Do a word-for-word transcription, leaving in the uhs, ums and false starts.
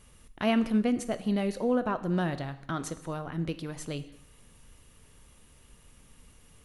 I am convinced that he knows all about the murder, answered Foyle ambiguously.